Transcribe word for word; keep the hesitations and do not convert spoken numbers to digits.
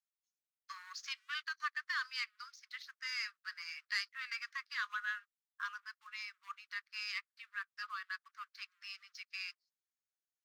তো সিট বেল্টটা থাকাতে আমি একদম সিটের সাথে মানে টাইট হয়ে লেগে থাকি। আমার আর আলাদা করে বডিটাকে অ্যাক্টিভ রাখতে হয় না। কোথাও ঠেক দিয়ে নিজেকে